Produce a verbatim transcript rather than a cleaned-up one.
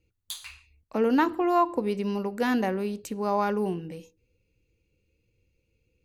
Olunaku lwokubiri mu Luganda luyitibwa Walumbe.